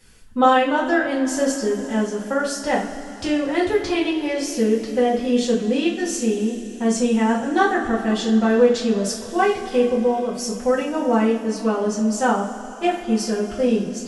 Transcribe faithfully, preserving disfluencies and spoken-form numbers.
My mother insisted, as a first step to entertaining his suit, that he should leave the sea, as he had another profession by which he was quite capable of supporting a wife as well as himself, if he so pleased.